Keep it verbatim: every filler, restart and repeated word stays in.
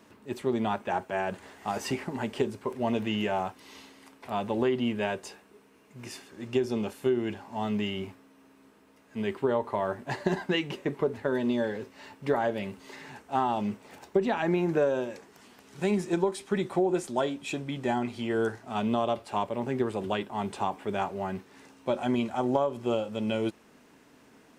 it's really not that bad. Uh, see here, my kids put one of the uh, uh, the lady that gives them the food on the in the rail car. They put her in here driving. Um, but yeah, I mean the things. It looks pretty cool. This light should be down here, uh, not up top. I don't think there was a light on top for that one. But I mean, I love the the nose.